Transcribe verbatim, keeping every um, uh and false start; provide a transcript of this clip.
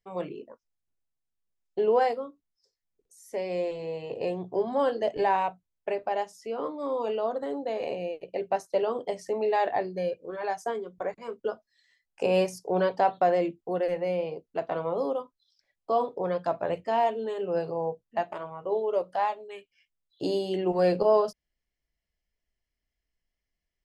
molida. Luego, se, en un molde, la preparación o el orden del pastelón es similar al de una lasaña, por ejemplo, que es una capa del puré de plátano maduro con una capa de carne, luego plátano maduro, carne y luego